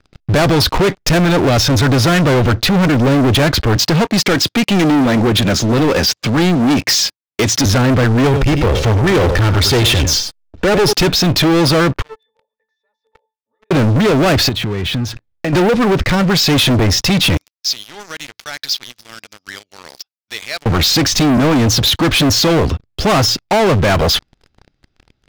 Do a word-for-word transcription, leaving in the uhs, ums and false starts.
Babbel's quick ten-minute lessons are designed by over two hundred language experts to help you start speaking a new language in as little as three weeks. It's designed by real people for real conversations. Babbel's tips and tools are in real-life situations and delivered with conversation-based teaching, so you're ready to practice what you've learned in the real world. They have over sixteen million subscriptions sold. Plus, all of Babbel's